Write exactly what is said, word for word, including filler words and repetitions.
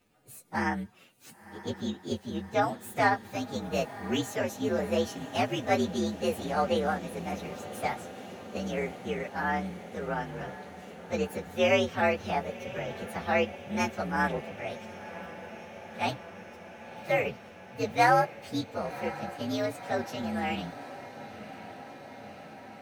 Um, if you if you don't stop thinking that resource utilization, everybody being busy all day long, is a measure of success, then you're you're on the wrong road. But it's a very hard habit to break. It's a hard mental model to break. Okay? Third, develop people through continuous coaching and learning.